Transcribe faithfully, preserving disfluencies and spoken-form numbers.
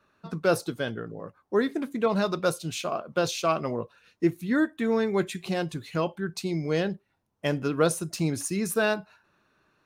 the best defender in the world, or even if you don't have the best in shot, best shot in the world, if you're doing what you can to help your team win and the rest of the team sees that,